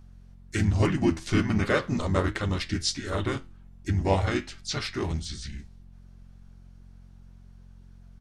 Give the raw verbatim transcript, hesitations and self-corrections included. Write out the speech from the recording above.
In Hollywood-Filmen retten Amerikaner stets die Erde, in Wahrheit zerstören sie sie.